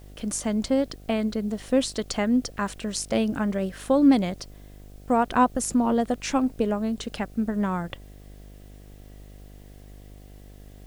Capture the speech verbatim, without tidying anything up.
consented, and in the first attempt, after staying under a full minute, brought up a small leather trunk belonging to Captain Bernard.